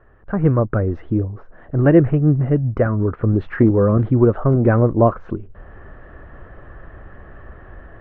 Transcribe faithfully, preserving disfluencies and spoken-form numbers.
Tie him up by his heels, and let him hang head downward from this tree whereon he would have hung gallant Locksley.